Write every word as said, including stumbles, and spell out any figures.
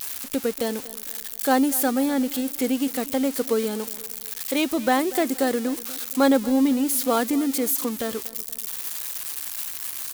పెట్టాను, కానీ సమయానికి తిరిగి కట్టలేకపోయాను. రేపు బ్యాంక్ అధికారులు మన భూమిని స్వాధీనం చేసుకుంటారు.